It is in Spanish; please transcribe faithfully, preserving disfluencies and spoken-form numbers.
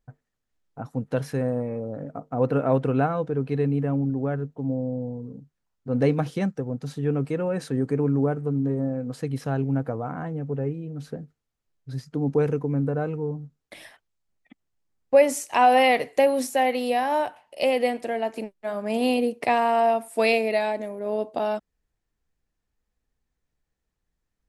a juntarse a, a otro, a otro lado, pero quieren ir a un lugar como donde hay más gente, pues entonces yo no quiero eso, yo quiero un lugar donde, no sé, quizás alguna cabaña por ahí, no sé. No sé si tú me puedes recomendar algo. Pues a ver, ¿te gustaría eh, dentro de Latinoamérica, fuera, en Europa?